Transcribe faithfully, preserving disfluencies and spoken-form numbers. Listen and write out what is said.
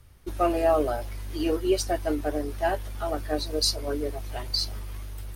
Un paleòleg, i hauria estat emparentat a la casa de Savoia de França.